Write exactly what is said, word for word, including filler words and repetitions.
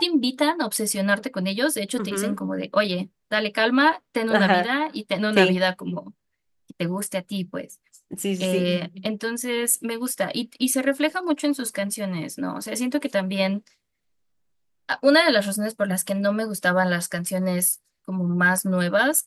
te invitan a obsesionarte con ellos, de hecho te dicen Ujú. como de, oye, dale calma, ten una Ajá, vida y ten una sí, vida como que te guste a ti, pues. sí, sí, sí. Eh, entonces me gusta y, y se refleja mucho en sus canciones, ¿no? O sea, siento que también ah, una de las razones por las que no me gustaban las canciones como más nuevas